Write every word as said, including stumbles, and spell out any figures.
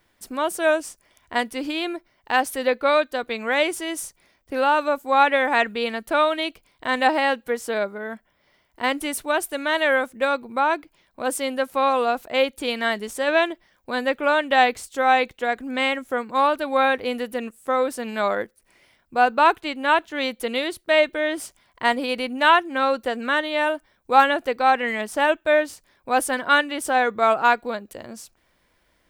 muscles, and to him, as to the goat-topping races, the love of water had been a tonic and a health preserver. And this was the manner of Dog Bug was in the fall of eighteen ninety-seven, when the Klondike strike dragged men from all the world into the frozen north. But Bug did not read the newspapers, and he did not know that Manuel, one of the gardener's helpers, was an undesirable acquaintance.